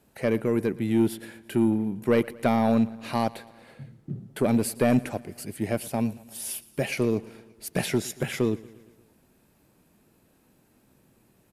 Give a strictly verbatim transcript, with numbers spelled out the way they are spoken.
category that we use to break down hard to understand topics. If you have some special, special, special